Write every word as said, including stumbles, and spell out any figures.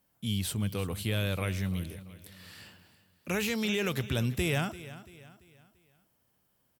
y su metodología de Reggio Emilia. Reggio Emilia lo que plantea